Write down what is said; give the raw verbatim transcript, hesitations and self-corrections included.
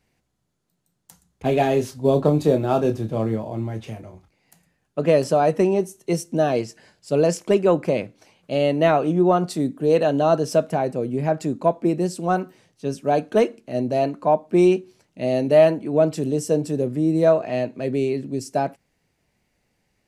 Hi guys, welcome to another tutorial on my channel. Okay, so I think it's it's nice. So let's click OK. And now if you want to create another subtitle, you have to copy this one. Just right click and then copy. And then you want to listen to the video and maybe it will start.